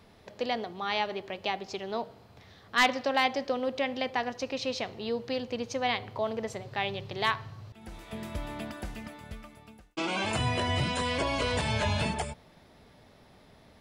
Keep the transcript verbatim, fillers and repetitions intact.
ത്തിലെന്നും മായാവതി പ്രഖ്യാപിച്ചിരുന്നു. ആയിരത്തി തൊള്ളായിരത്തി തൊണ്ണൂറ്റി രണ്ടിലെ തകർച്ചയ്ക്ക് ശേഷം യു പിയിൽ തിരിച്ചുവരാൻ കോൺഗ്രസിന് കഴിഞ്ഞിട്ടില്ല.